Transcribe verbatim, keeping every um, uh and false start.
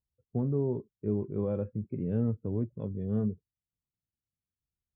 Quando eu, eu era assim criança, oito, nove anos,